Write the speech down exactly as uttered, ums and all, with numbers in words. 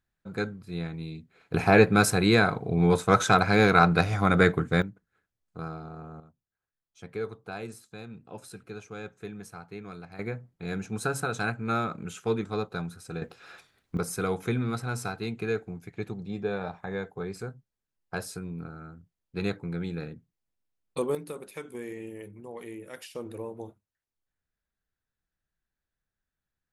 بجد يعني الحياة رتمها سريع وما بتفرجش على حاجة غير على الدحيح وأنا باكل، فاهم؟ ف عشان كده كنت عايز فاهم أفصل كده شوية بفيلم ساعتين ولا حاجة، يعني مش مسلسل عشان عارف إن أنا مش فاضي الفترة بتاع المسلسلات. بس لو فيلم مثلا ساعتين كده يكون فكرته جديدة، حاجة كويسة، حاسس إن آه، الدنيا تكون جميلة يعني. طب انت بتحب نوع ايه، اكشن، دراما؟